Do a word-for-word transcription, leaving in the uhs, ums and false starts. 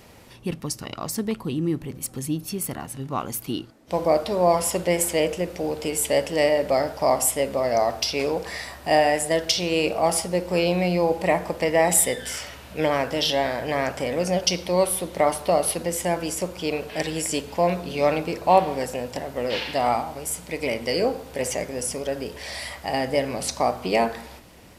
jer postoje osobe koje imaju predispozicije za razvoj bolesti. Pogotovo osobe svetle puti, svetle boje kose, boje očiju, znači osobe koje imaju preko pedeset mladeža na telu, znači to su prosto osobe sa visokim rizikom i oni bi obavezno trebali da se pregledaju, pre svega da se uradi dermoskopija.